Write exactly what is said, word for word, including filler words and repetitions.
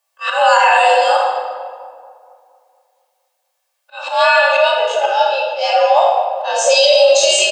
Yo, yo, yo, mi perro hace muchísimo